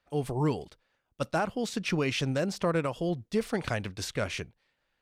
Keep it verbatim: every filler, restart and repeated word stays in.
overruled. But that whole situation then started a whole different kind of discussion.